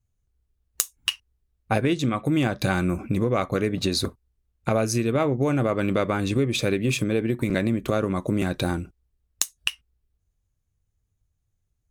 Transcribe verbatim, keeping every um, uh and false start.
Abeegi makumi ataano nibo bakora ebigyezo. Abazaire baabo boona baba nibabanjibwa ebishare by'eshomero ebirikwingana emitwaro makumi ataano.